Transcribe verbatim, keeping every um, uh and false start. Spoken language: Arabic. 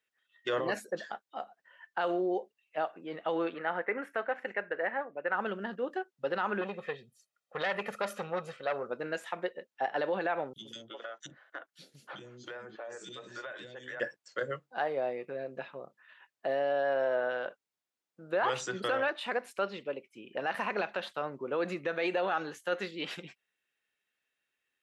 يا راجل. الناس او يعني او يعني تقريبا ستار كرافت اللي كانت بداها، وبعدين عملوا منها دوتا، وبعدين عملوا ليج اوف ليجندز. كلها دي كانت كاستم مودز في الاول، بعدين الناس حبت قلبوها لعبه مخصوصه. لا مش عارف بس لا شكلها فاهم. ايوه ايوه ده حوار. آه بس ما لعبتش حاجات استراتيجي بالي كتير يعني. اخر حاجه لعبتها شطرنج، ولو دي ده بعيد قوي عن الاستراتيجي.